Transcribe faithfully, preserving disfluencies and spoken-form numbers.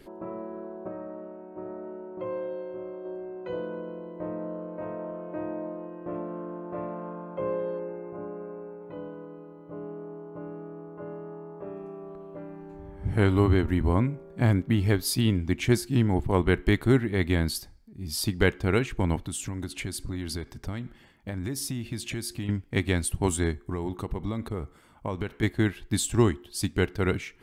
Hello everyone, and we have seen the chess game of Albert Becker against Sigbert Tarrasch, one of the strongest chess players at the time. And let's see his chess game against Jose Raul Capablanca. Albert Becker destroyed Sigbert Tarrasch.